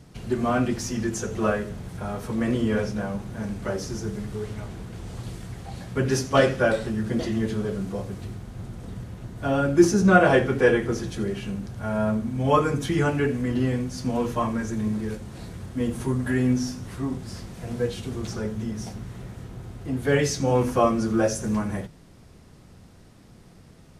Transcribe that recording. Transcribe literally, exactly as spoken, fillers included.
Demand exceeded supply uh, for many years now, and prices have been going up. But despite that, you continue to live in poverty. Uh, this is not a hypothetical situation. Uh, more than three hundred million small farmers in India make food grains, fruits, and vegetables like these in very small farms of less than one hectare.